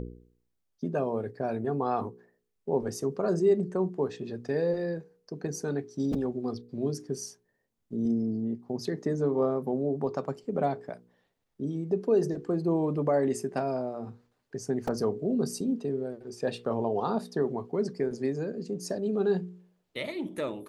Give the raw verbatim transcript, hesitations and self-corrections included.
Que da hora, cara, me amarro. Pô, vai ser um prazer, então, poxa, já até tô pensando aqui em algumas músicas e com certeza va- vamos botar pra quebrar, cara. E depois, depois do, do baile, você tá pensando em fazer alguma, assim? Tem- Você acha que vai rolar um after, alguma coisa? Porque às vezes a gente se anima, né? É, então,